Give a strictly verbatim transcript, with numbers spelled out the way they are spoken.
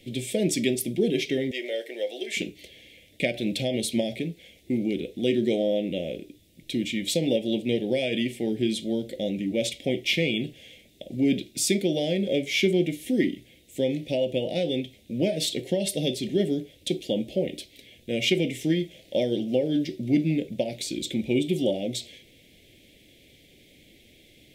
the defense against the British during the American Revolution. Captain Thomas Machen, who would later go on uh, to achieve some level of notoriety for his work on the West Point chain, would sink a line of chevaux de frise from Palapel Island west across the Hudson River to Plum Point. Now, chevaux de frise are large wooden boxes composed of logs